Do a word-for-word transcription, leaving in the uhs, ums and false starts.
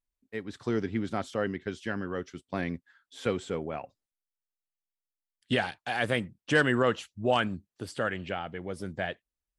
it was clear that he was not starting because Jeremy Roach was playing so, so well. Yeah, I think Jeremy Roach won the starting job. It wasn't that